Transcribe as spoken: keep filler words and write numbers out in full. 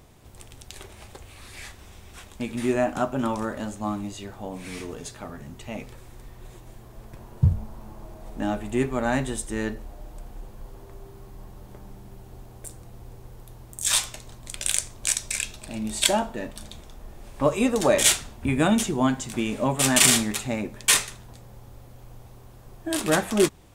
You can do that up and over as long as your whole noodle is covered in tape. Now if you did what I just did, and you stopped it, well, either way, you're going to want to be overlapping your tape roughly